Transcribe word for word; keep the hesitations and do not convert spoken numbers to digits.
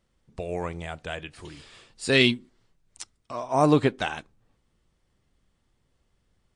boring, outdated footy. See, I look at that